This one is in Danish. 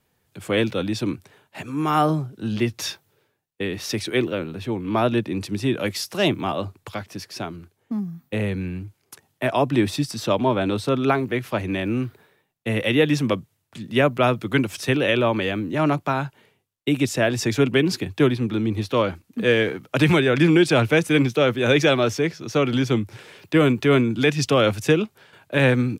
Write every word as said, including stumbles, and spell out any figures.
forældre ligesom have meget lidt øh, seksuel relation, meget lidt intimitet og ekstremt meget praktisk sammen. Mm. Øhm, at opleve sidste sommer at være noget så langt væk fra hinanden, øh, at jeg ligesom var, jeg var begyndt at fortælle alle om, at jamen, jeg var nok bare ikke et særligt seksuelt menneske. Det var ligesom blevet min historie. Mm. Øh, og det måtte jeg jo ligesom nødt til at holde fast i den historie, for jeg havde ikke særlig meget sex, og så var det ligesom, det var en, det var en let historie at fortælle. Øhm,